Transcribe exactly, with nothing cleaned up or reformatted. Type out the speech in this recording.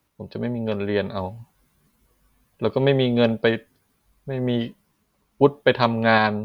ผมจะไม่มีเงินเรียนเอาแล้วก็ไม่มีเงินไปไม่มีวุฒิไปทำงาน